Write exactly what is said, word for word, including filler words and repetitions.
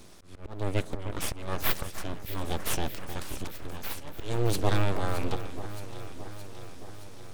W młodym wieku miałem taki nowy cykl, i już zbierałem